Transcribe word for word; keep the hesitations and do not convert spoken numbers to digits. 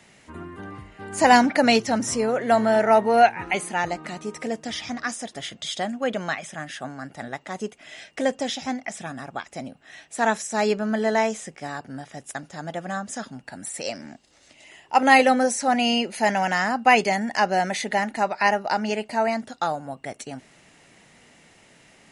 سلام كمي تمسيو لوم ربع عسرة لكاتيت كل تشحن عصر تشدشتن ويدما عسران شومانتن لكاتيت كل تشحن عسران أربع تنيو صرف صايب من للاي سقاب مفتزم تامدبنا مساهم كمسيم أبناي لوم سوني فنونا بايدن أبا مشيغان كاب عرب أمريكاوين تقاومو قديم